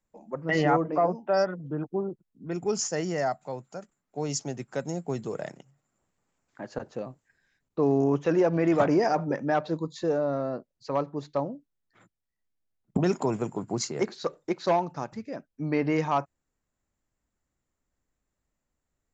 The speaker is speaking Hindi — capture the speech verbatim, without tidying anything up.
बट मैं नहीं, श्योर नहीं आपका हूँ। उत्तर बिल्कुल बिल्कुल सही है। आपका उत्तर कोई इसमें दिक्कत नहीं है, कोई दो राय नहीं। अच्छा अच्छा। तो चलिए अब मेरी हाँ, बारी है। अब मैं, मैं आपसे कुछ अ, सवाल पूछता हूँ। बिल्कुल बिल्कुल पूछिए। एक सॉ- एक सॉन्ग था, ठीक है, मेरे हाथ